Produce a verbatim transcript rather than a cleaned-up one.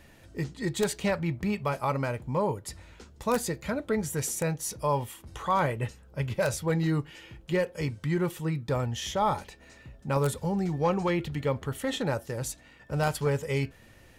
It, it just can't be beat by automatic modes. Plus, it kind of brings this sense of pride, I guess, when you get a beautifully done shot. Now, there's only one way to become proficient at this, and that's with a